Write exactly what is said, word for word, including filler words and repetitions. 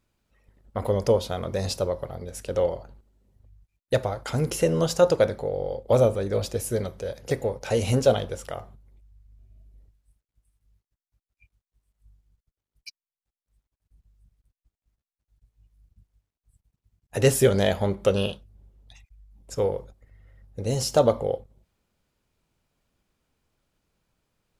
まあ、この当社の電子タバコなんですけど、やっぱ換気扇の下とかでこう、わざわざ移動して吸うのって結構大変じゃないですか。あですよね、本当に。そう。電子タバコ。